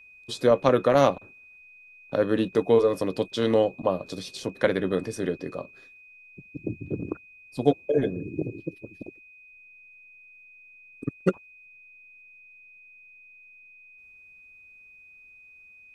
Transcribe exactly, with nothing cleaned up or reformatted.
としてはパルからハイブリッド口座のその途中の、まあ、ちょっとしょっぴかれてる分、手数料というか、そこ、